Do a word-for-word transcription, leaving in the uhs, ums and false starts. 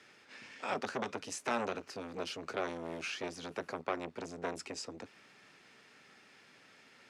A to chyba taki standard w naszym kraju już jest, że te kampanie prezydenckie są tak